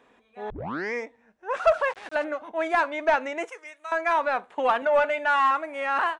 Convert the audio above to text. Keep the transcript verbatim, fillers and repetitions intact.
แล้วหนูอยากมีแบบนี้ในชีวิตบ้างอ่ะแบบผัวนัวในน้ำอย่างเงี้ย